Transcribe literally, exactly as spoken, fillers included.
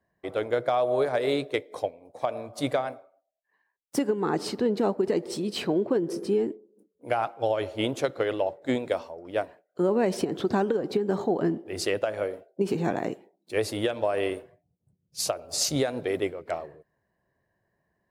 馬其頓嘅教會喺極窮困之間，這個馬其頓教會在極窮困之間，額外顯出佢樂捐嘅厚恩，額外顯出他樂捐的厚恩。你寫低去，你寫下來。這是因為神施恩俾呢個教會。